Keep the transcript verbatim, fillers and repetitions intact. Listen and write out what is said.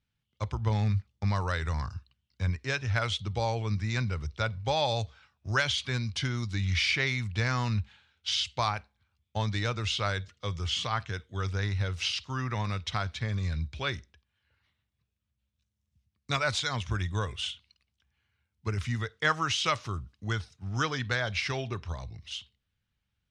upper bone on my right arm. And it has the ball in the end of it. That ball rests into the shaved down spot on the other side of the socket where they have screwed on a titanium plate. Now that sounds pretty gross, but if you've ever suffered with really bad shoulder problems,